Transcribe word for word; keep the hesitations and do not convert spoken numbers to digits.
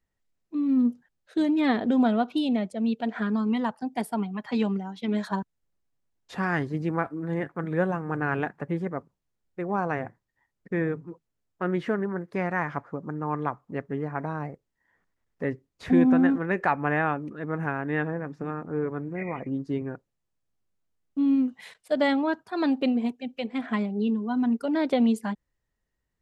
อืมคือเนี่ยดูเหมือนว่าพี่เนี่ยจะมีปัญหานอนไม่หลับตั้งแต่สมัยมัธยมแล้วใช่ไหมคะใช่จริงๆมันเนี่ยมันเรื้อรังมานานแล้วแต่พี่แค่แบบเรียกว่าอะไรอ่ะคือมันมีช่วงนี้มันแก้ได้ครับคือแบบมันนอนหลับแบบยาวๆได้แต่อืคือตอนเนี้ยมันมได้กลับมาแล้วอะไอ้ปัญหาเนี่ยให้แบบว่าเออมันไม่ไหวจริงๆอ่ะอืมแสดงว่าถ้ามันเป็นเป็นเป็นให้หายๆอย่างนี้หนูว่ามันก็น่าจะมีสา